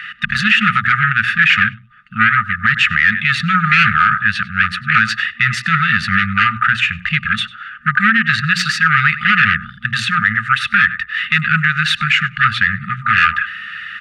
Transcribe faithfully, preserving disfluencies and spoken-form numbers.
The position of a government official, or of a rich man, is no longer, as it once was, and still is among non-Christian peoples, regarded as necessarily honorable and deserving of respect, and under the special blessing of God.